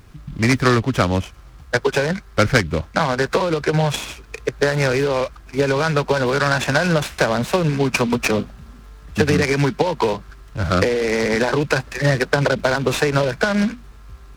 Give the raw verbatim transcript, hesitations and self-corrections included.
Ministro, ¿lo escuchamos? ¿Me escucha bien? Perfecto. No, de todo lo que hemos este año ido dialogando con el gobierno nacional no se avanzó mucho, mucho. Yo te diría que muy poco. Eh, las rutas que están reparándose y no lo están.